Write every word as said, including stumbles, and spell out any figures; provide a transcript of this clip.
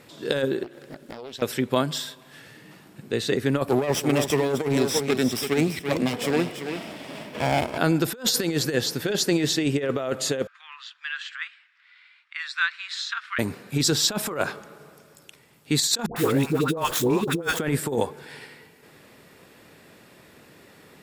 Uh, I always have three points. They say if you knock a Welsh minister over, he'll split into three, quite naturally. Uh, and the first thing is this. The first thing you see here about uh, Paul's ministry is that he's suffering. He's a sufferer. He's suffering the gospel. Look at verse twenty-four.